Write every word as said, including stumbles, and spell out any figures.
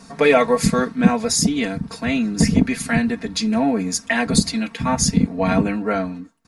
Biographer Malvasia claims he befriended the Genoese Agostino Tassi while in Rome.